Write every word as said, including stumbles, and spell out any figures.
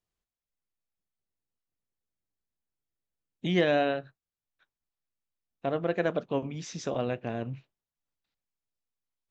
Iya, karena mereka dapat komisi soalnya kan.